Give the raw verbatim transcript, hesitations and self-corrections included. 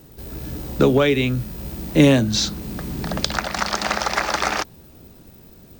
The waiting ends.